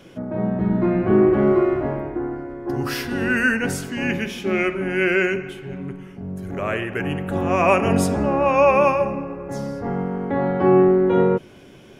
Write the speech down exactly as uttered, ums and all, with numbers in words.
Du schönes Fischermädchen, treiben in Kanaans Land.